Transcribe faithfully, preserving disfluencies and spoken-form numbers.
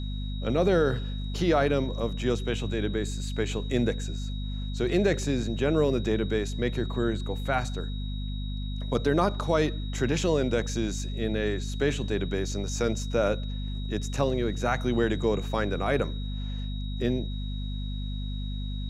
Another key item of geospatial database is spatial indexes. So indexes in general in the database make your queries go faster. But they're not quite traditional indexes in a spatial database in the sense that it's telling you exactly where to go to find an item. In